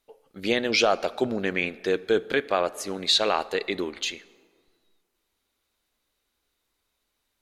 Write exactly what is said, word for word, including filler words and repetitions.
Viene usata comunemente per preparazioni salate e dolci.